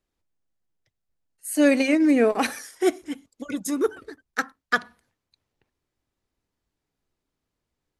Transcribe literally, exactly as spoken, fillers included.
Söyleyemiyor burcunu.